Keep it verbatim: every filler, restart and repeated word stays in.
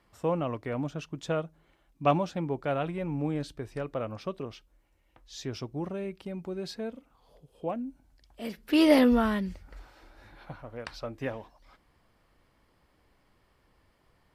A lo que vamos a escuchar, vamos a invocar a alguien muy especial para nosotros. ¿Se os ocurre quién puede ser, Juan? Spiderman. A ver, Santiago.